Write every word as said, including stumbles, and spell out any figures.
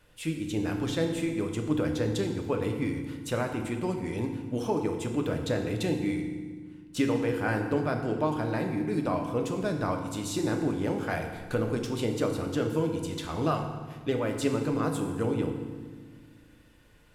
区以及南部山区有局部短暂阵雨或雷雨，其他地区多云，午后有局部短暂雷阵雨。基隆北海岸东半部包含兰屿绿岛、恒春半岛以及西南部沿海可能会出现较强阵风以及长浪。另外，金门跟马祖仍有